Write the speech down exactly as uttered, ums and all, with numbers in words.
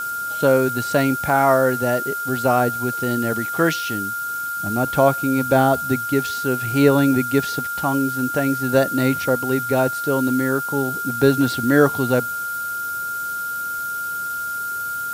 Also the same power that it resides within every Christian. I'm not talking about the gifts of healing, the gifts of tongues and things of that nature. I believe God's still in the miracle, the business of miracles. I